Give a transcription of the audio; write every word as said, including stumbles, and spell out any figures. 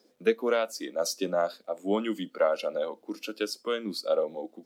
dekorácie na stenách a vôňu vyprážaného kurčaťa spojenú s arómou